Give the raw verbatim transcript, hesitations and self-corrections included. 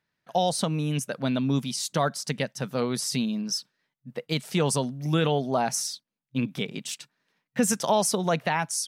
Also means that when the movie starts to get to those scenes, it feels a little less engaged. Because it's also like that's